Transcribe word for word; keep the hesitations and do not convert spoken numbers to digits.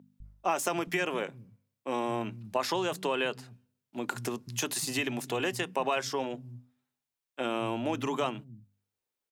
А, самое первое. Э, пошел я в туалет. Мы как-то что-то сидели мы в туалете по-большому. Э, мой друган